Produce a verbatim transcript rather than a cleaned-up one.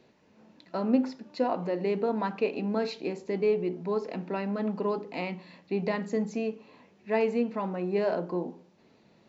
A mixed picture of the labour market emerged yesterday with both employment growth and redundancies rising from a year ago